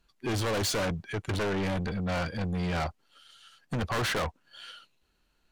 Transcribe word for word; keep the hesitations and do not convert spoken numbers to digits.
is what I said at the very end in the in the uh, in the post show.